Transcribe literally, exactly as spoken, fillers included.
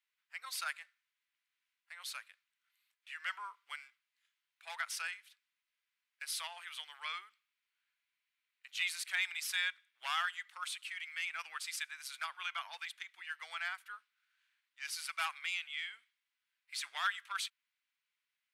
Hang on a second. Hang on a second. Do you remember when Paul got saved? As Saul, he was on the road. And Jesus came and he said, why are you persecuting me? In other words, he said, this is not really about all these people you're going after. This is about me and you. He said, why are you persecuting?